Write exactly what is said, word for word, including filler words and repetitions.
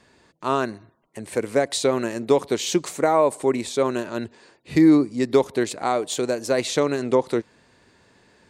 aan en verwek zonen en dochters. Zoek vrouwen voor die zonen en huw je dochters uit, zodat zij zonen en dochters